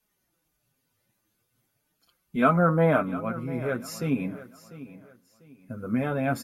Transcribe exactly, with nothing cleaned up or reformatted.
younger man what he had seen, and the man asked